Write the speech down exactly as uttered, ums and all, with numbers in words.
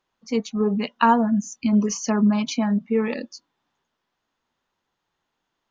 It will be islands in the Sarmatian period.